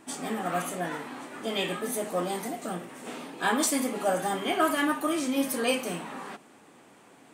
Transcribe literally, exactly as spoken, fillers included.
Nena Barcelona. Dene depois se colhendo, né? Pronto. A minha gente por causa da menina, nós damos corrigir nisso leite.